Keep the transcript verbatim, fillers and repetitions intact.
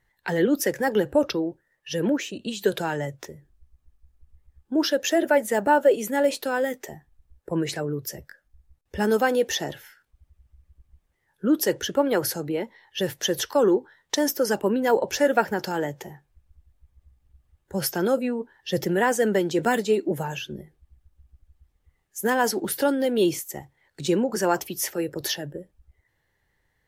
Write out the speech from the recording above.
ale Lucek nagle poczuł, że musi iść do toalety. Muszę przerwać zabawę i znaleźć toaletę, pomyślał Lucek. Planowanie przerw. Lucek przypomniał sobie, że w przedszkolu często zapominał o przerwach na toaletę. Postanowił, że tym razem będzie bardziej uważny. Znalazł ustronne miejsce, gdzie mógł załatwić swoje potrzeby.